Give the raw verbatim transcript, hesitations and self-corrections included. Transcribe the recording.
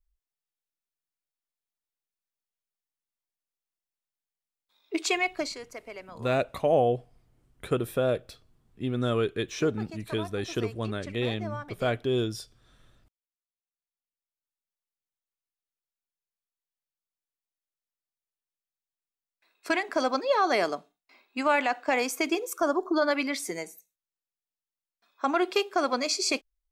üç yemek kaşığı tepeleme un. That call could affect, even though it, it shouldn't because they should have won that game. The fact is, fırın kalıbını yağlayalım. Yuvarlak, kare istediğiniz kalıbı kullanabilirsiniz. Hamuru kek kalıbına eşit şekilde